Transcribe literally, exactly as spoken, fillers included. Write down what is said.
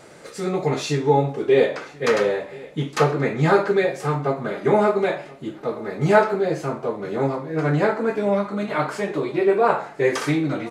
普通のこの四分音符で、えー、いっぱくめ、にはくめ、さんぱくめ、よんはくめ、いっぱくめ、にはくめ、さんぱくめ、よんはくめ、だからにはくめとよんはくめにアクセントを入れれば、えー、スイングのリズム